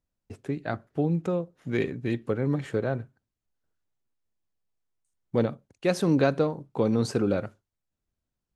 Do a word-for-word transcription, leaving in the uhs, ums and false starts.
Estoy a punto de, de ponerme a llorar. Bueno, ¿qué hace un gato con un celular?